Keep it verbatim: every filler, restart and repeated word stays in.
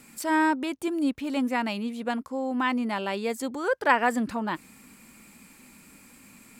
क'चआ बे टीमनि फेलें जानायनि बिबानखौ मानिना लायैआ जोबोद रागा जोंथावना!